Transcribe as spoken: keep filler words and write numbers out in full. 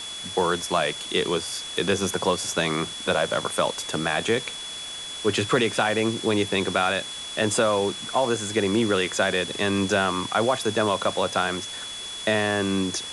words like it was, this is the closest thing that I've ever felt to magic, which is pretty exciting when you think about it. And so all this is getting me really excited. And um, I watched the demo a couple of times, and